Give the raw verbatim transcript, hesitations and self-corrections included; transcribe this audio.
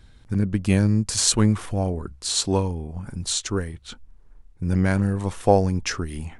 Then it began to swing forward, slow and straight, in the manner of a falling tree.